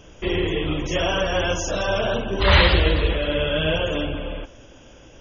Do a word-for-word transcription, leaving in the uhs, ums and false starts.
الجسد